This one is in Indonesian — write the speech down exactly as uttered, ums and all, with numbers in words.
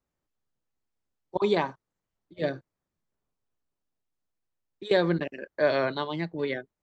Oh iya, iya. Iya bener, heeh, namanya kuyang.